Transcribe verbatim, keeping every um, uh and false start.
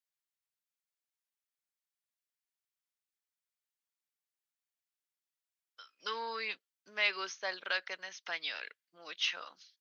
Uy, me gusta el rock en español, mucho.